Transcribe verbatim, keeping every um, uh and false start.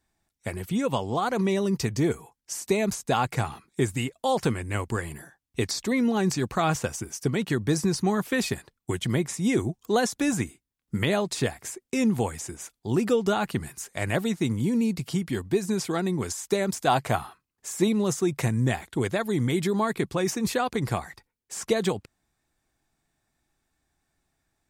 And if you have a lot of mailing to do, Stamps dot com is the ultimate no-brainer. It streamlines your processes to make your business more efficient, which makes you less busy. Mail checks, invoices, legal documents, and everything you need to keep your business running with Stamps dot com. Seamlessly connect with every major marketplace and shopping cart. Schedule